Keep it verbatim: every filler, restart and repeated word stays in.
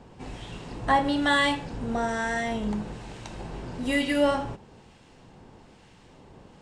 I mean my mind. You, you.